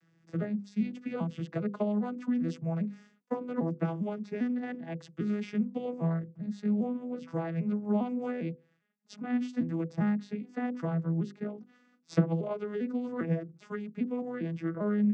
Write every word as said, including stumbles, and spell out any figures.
Today, C H P officers got a call around three this morning from the northbound one ten and Exposition Boulevard. They say a woman was driving the wrong way, smashed into a taxi. That driver was killed. Several other vehicles were hit. Three people were injured or in